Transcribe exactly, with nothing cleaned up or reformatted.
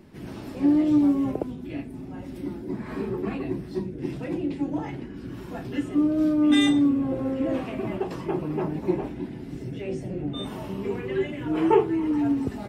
Waiting for what? What? Listen. Jason, you are nine hours.